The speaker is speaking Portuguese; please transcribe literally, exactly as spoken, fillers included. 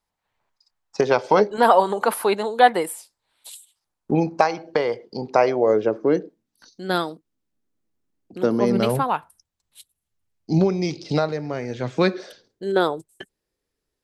Você já foi? Não, eu nunca fui em um lugar desse. Em Taipei, em Taiwan, já foi? Não, nunca Também ouvi nem não. falar. Munique, na Alemanha, já foi? Não.